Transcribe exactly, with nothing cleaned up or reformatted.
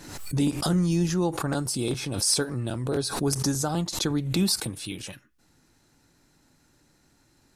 The unusual pronunciation of certain numbers was designed to reduce confusion.